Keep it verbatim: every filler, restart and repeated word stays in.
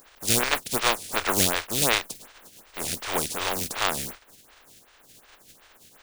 The elected had arrived late. He had to wait a long time.